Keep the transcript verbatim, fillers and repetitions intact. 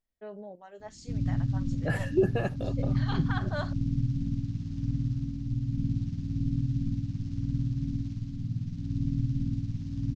もう丸出しみたいな感じでね、来て。